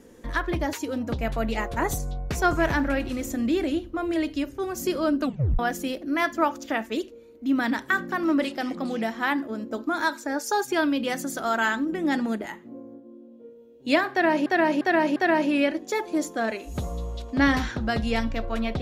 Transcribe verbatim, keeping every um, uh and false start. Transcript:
aplikasi untuk kepo di atas, software Android ini sendiri memiliki fungsi untuk mengawasi network traffic, di mana akan memberikan kemudahan untuk mengakses sosial media seseorang dengan mudah. Yang terakhir, terakhir, terakhir, terakhir, chat history. Nah, bagi yang keponya